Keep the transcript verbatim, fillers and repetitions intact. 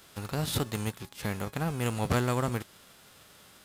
కదా, సో దీన్ని క్లిక్ చేయండి. ఓకేనా, మీరు మొబైల్లో కూడా మీరు